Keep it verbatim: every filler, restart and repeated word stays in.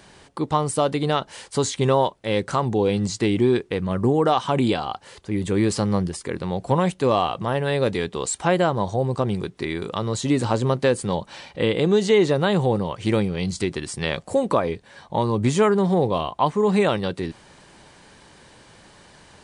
パンサー的な組織の、えー、幹部を演じている、えーまあ、ローラ・ハリアーという女優さんなんですけれども、この人は前の映画で言うとスパイダーマンホームカミングっていうあのシリーズ始まったやつの、えー、エムジェー じゃない方のヒロインを演じていてですね、今回あのビジュアルの方がアフロヘアになって